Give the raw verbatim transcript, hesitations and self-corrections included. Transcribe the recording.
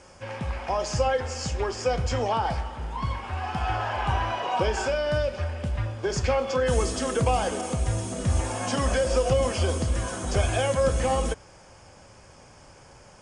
Our sights were set too high. They said this country was too divided, too disillusioned to ever come to